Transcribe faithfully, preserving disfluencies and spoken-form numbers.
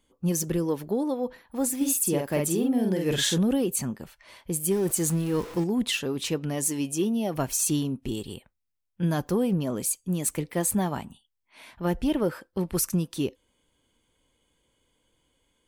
Не взбрело в голову возвести Академию на вершину рейтингов, сделать из нее лучшее учебное заведение во всей империи. На то имелось несколько оснований. Во-первых, выпускники